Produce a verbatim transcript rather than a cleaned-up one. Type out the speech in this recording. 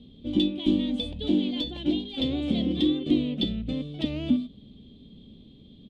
Canastú y la familia José Hernández.